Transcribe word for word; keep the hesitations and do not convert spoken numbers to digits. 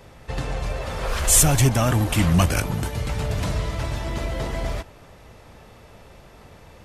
साझेदारों की मदद।